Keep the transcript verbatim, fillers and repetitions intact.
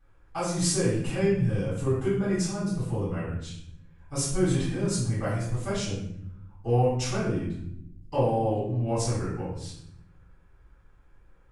As you say, he came here for a good many times before the marriage. I suppose you'd hear something about his profession, or trade, or whatever it was.